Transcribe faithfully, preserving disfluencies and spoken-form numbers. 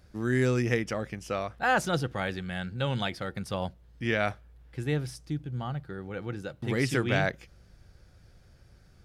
really hates Arkansas. That's not surprising, man. No one likes Arkansas. Yeah. Because they have a stupid moniker. What What is that? Pig Razorback. Suey?